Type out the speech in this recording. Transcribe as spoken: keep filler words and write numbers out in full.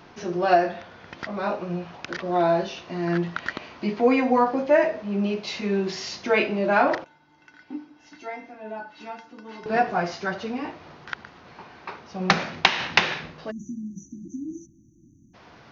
piece of lead from out in the garage, and before you work with it, you need to straighten it out. Strengthen it up just a little bit by stretching it. So I'm placing the stitches.